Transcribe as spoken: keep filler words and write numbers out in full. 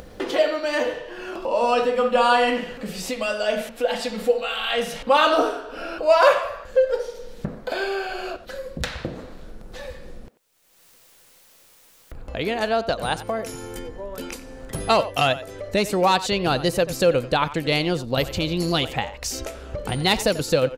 Cameraman, oh, I think I'm dying. If you see my life flashing before my eyes. Mama, what? Are you gonna edit out that last part? Oh, uh, thanks for watching uh, this episode of Doctor Daniel's Life-Changing Life Hacks. On next episode,